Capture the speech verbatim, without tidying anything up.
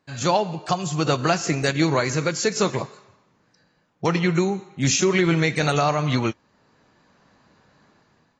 job comes with a blessing that you rise up at six o'clock. What do you do? You surely will make an alarm. You will